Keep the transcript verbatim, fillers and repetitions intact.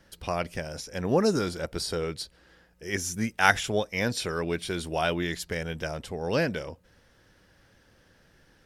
podcast. And one of those episodes is the actual answer, which is why we expanded down to Orlando.